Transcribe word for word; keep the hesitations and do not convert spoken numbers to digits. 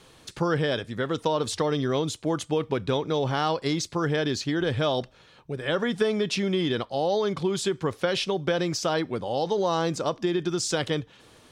Per Head. If you've ever thought of starting your own sports book but don't know how, Ace Per Head is here to help with everything that you need. An all-inclusive professional betting site with all the lines updated to the second.